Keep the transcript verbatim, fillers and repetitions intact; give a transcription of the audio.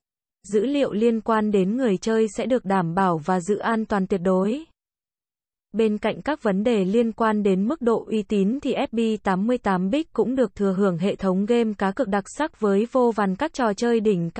Dữ liệu liên quan đến người chơi sẽ được đảm bảo và giữ an toàn tuyệt đối. Bên cạnh các vấn đề liên quan đến mức độ uy tín thì ép pê tám mươi tám bit cũng được thừa hưởng hệ thống game cá cược đặc sắc với vô vàn các trò chơi đỉnh cao.